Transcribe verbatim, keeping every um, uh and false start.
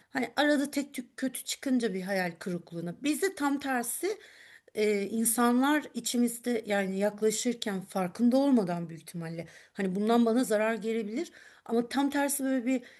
Hani, arada tek tük kötü çıkınca bir hayal kırıklığına. Bizde tam tersi, eee, insanlar içimizde, yani, yaklaşırken farkında olmadan büyük ihtimalle, hani, bundan bana zarar gelebilir ama tam tersi böyle bir